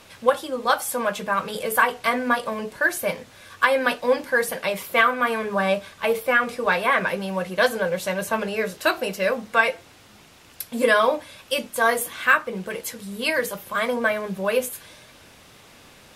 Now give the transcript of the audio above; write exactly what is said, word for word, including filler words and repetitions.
What he loves so much about me is I am my own person. I am my own person. I have found my own way. I have found who I am. I mean, what he doesn't understand is how many years it took me to, but, you know, it does happen, but it took years of finding my own voice,